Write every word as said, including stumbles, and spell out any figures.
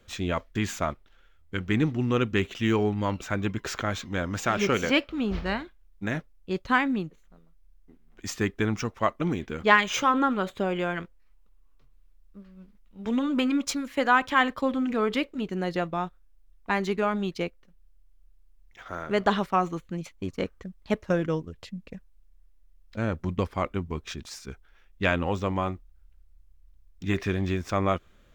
için yaptıysan ve benim bunları bekliyor olmam sence bir kıskançlık mı? Yani mesela şöyle. Yetecek miydi? Ne? Yeter miydi sana? İsteklerim çok farklı mıydı? Yani şu anlamda söylüyorum. Bunun benim için bir fedakarlık olduğunu görecek miydin acaba? Bence görmeyecektin. Ha. Ve daha fazlasını isteyecektin. Hep öyle olur çünkü. Evet, bu da farklı bir bakış açısı. Yani o zaman yeterince insanlar